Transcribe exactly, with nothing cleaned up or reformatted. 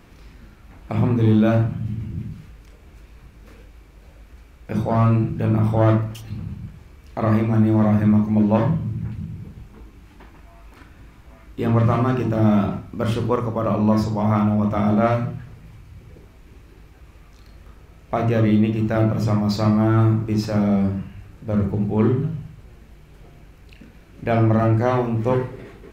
Alhamdulillah, ikhwan dan akhwat rahimani wa rahimakumullah. Yang pertama, kita bersyukur kepada Allah Subhanahu wa taala. Pagi hari ini kita bersama-sama bisa berkumpul dalam rangka untuk